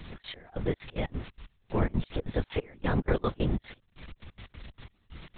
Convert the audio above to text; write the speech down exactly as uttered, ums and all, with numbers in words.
structure of its skin. Orange gives a fair, younger looking